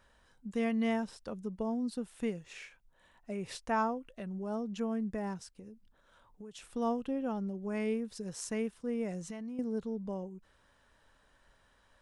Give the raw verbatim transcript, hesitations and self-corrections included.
their nest of the bones of fish, a stout and well-joined basket, which floated on the waves as safely as any little boat.